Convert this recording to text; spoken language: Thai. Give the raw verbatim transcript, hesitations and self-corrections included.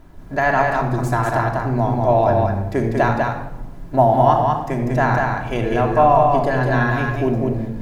ได้รับคำปรึกษาจากหมอก่อนถึงจะหมอถึงจะเห็นแล้วก็พิจารณาให้คุณ